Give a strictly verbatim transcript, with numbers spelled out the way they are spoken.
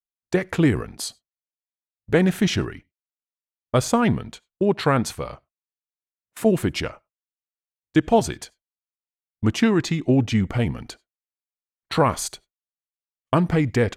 debt clearance, beneficiary, assignment or transfer, forfeiture, deposit, maturity or due payment, trust, unpaid debt